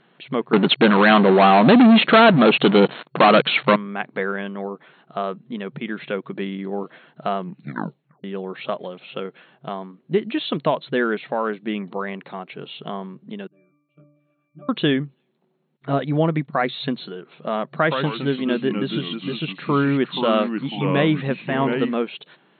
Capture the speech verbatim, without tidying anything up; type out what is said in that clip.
smoker that's been around a while. Maybe he's tried most of the products from Mac Baren or, uh, you know, Peter Stokkebye or um, Deal or Sutliff. So um, just some thoughts there as far as being brand conscious. Um, you know, number two, uh, you want to be price sensitive. Uh, price, price sensitive, you know, th- this is this is true. It's uh, you may have found the most